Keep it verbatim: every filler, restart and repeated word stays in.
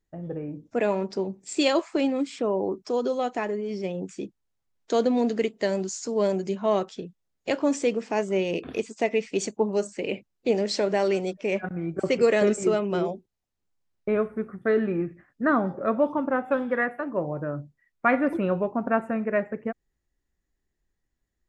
Lembrei. Pronto. Se eu fui num show todo lotado de gente, todo mundo gritando, suando de rock, eu consigo fazer esse sacrifício por você. E no show da Lineker, Amiga, eu fico segurando feliz, sua viu? mão. Eu fico feliz. Não, eu vou comprar seu ingresso agora. Faz assim, eu vou comprar seu ingresso aqui